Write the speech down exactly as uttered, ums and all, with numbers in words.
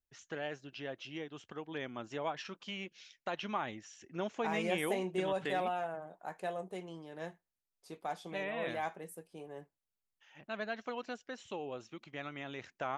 estresse do dia a dia e dos problemas. E eu acho que tá demais. Não foi Aí nem eu que acendeu notei. aquela, aquela anteninha, né? Tipo, acho melhor É, olhar pra isso aqui, né? na verdade foram outras pessoas, viu, que vieram me alertar